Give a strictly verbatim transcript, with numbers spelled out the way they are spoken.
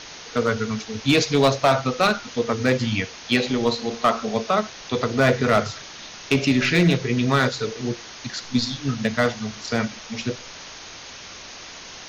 сказать, что если у вас так-то так, то тогда диета. Если у вас вот так и вот так, то тогда операция. Эти решения принимаются вот эксклюзивно для каждого пациента, потому что